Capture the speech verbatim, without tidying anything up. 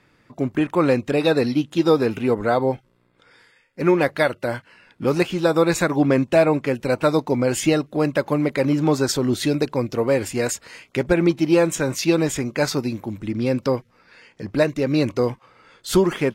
cumplir con la entrega del líquido del río Bravo. En una carta, los legisladores argumentaron que el tratado comercial cuenta con mecanismos de solución de controversias que permitirían sanciones en caso de incumplimiento. El planteamiento surge